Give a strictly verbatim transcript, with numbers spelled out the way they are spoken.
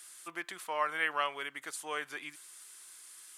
little bit too far, and then they run with it because Floyd's an easy